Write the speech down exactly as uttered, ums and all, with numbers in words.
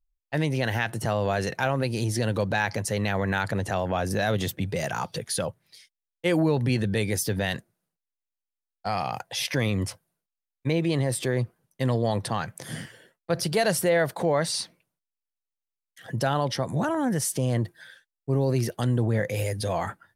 I think they're going to have to televise it. I don't think he's going to go back and say, now we're not going to televise it. That would just be bad optics. So it will be the biggest event uh, streamed, maybe in history, in a long time. But to get us there, of course, Donald Trump. Well, I don't understand what all these underwear ads are.